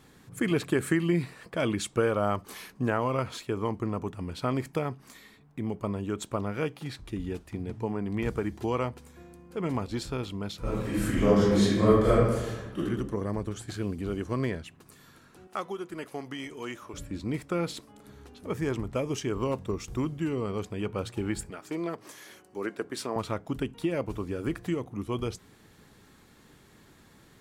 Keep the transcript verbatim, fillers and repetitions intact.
Φίλες και φίλοι, καλησπέρα. Μια ώρα σχεδόν πριν από τα μεσάνυχτα. Είμαι ο Παναγιώτης Παναγάκης και για την επόμενη μία περίπου ώρα θα είμαι μαζί σας μέσα από τη φιλόσοφη συχνότητα του τρίτου προγράμματος της Ελληνικής Ραδιοφωνίας. Ακούτε την εκπομπή «Ο ήχος της νύχτας» σε απευθείας μετάδοση εδώ από το στούντιο, εδώ στην Αγία Παρασκευή στην Αθήνα. Μπορείτε επίσης να μας ακούτε και από το διαδίκτυο ακολουθώντας